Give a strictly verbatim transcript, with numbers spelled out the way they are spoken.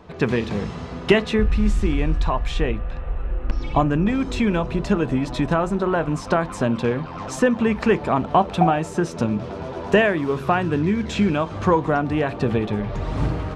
Activator. Get your P C in top shape. On the new TuneUp Utilities two thousand eleven Start Center, simply click on Optimize System. There you will find the new TuneUp Program Deactivator.